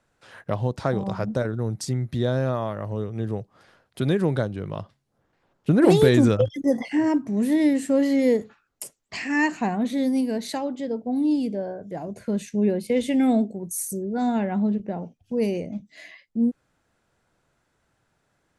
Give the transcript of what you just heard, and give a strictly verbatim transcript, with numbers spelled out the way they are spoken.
然后它有的还哦，带着那种金边啊，然后有那种就那种感觉嘛，就那种那杯子。种杯子它不是说是，它好像是那个烧制的工艺的比较特殊，有些是那种古瓷的，然后就比较贵。